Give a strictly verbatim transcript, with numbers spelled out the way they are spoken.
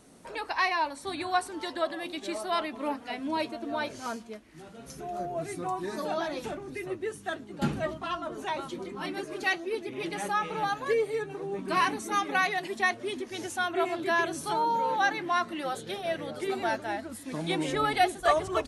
Nu ka ai ala so yo asum te do de me ke sorry bro kai moai te moai kantie sorry sorry rudini bistar ti da palar zaichiki ai mes bichar piti piti samro am gar samra yon bichar piti piti samro am gar sorry maklios ke erudus na baka kim shoy das